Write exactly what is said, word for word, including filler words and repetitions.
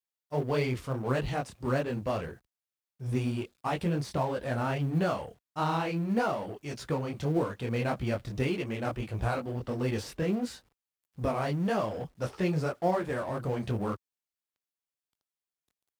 away from Red Hat's bread and butter. The, I can install it and I know, I know it's going to work. It may not be up to date, it may not be compatible with the latest things, but I know the things that are there are going to work.